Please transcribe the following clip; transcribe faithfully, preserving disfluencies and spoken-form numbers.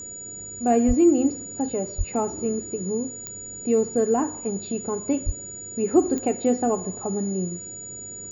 by using names such as Choor Singh Sidhu Teo Ser Luck and Chee Kong Tet we hope to capture some of the common names